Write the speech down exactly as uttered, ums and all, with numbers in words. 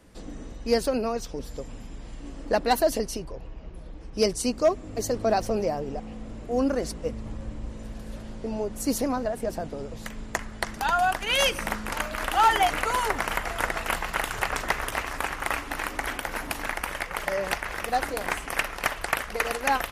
Y eso no es justo. La plaza es el chico. Y el chico es el corazón de Águila. Un respeto. Y muchísimas gracias a todos. ¡Bravo, Cris! ¡Ole, tú! Eh, gracias. De verdad.